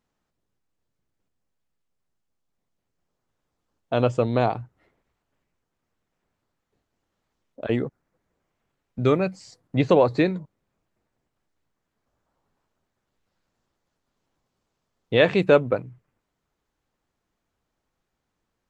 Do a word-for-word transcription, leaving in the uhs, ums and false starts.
انا سماعة. ايوه. دوناتس دي طبقتين؟ يا اخي تبا.